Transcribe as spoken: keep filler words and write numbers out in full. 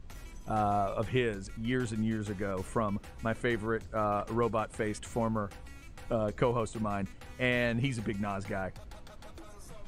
uh, of his years and years ago from my favorite uh, robot-faced former uh, co-host of mine, and he's a big Nas guy.